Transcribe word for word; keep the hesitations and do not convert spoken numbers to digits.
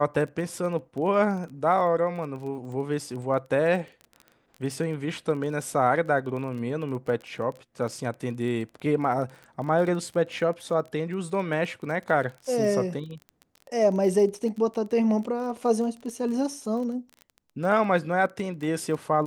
até pensando, porra, da hora, mano, vou, vou ver se, vou até ver se eu invisto também nessa área da agronomia no meu pet shop, assim, atender, porque ma- a maioria dos pet shops só atende os domésticos, né, cara? Sim, só É, tem... é, mas aí tu tem que botar teu irmão pra fazer uma especialização, né? Não, mas não é atender, se eu falo